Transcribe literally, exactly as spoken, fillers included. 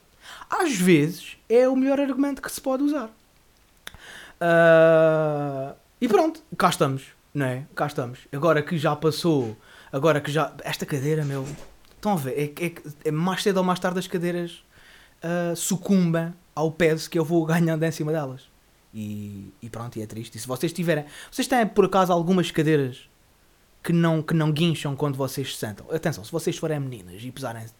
Às vezes é o melhor argumento que se pode usar. Uh, e pronto, cá estamos, não é? Cá estamos. Agora que já passou, agora que já... Esta cadeira, meu... Estão a ver? É, é, é mais cedo ou mais tarde as cadeiras uh, sucumbem ao peso que eu vou ganhando em cima delas. E, e pronto, e é triste. E se vocês tiverem... Vocês têm, por acaso, algumas cadeiras que não, que não guincham quando vocês se sentam? Atenção, se vocês forem meninas e pesarem